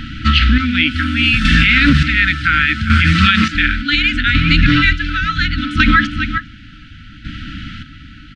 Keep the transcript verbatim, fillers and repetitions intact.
Truly clean and sanitized in one step. Ladies, I think I'm going to have to call it. It looks like we're, like we're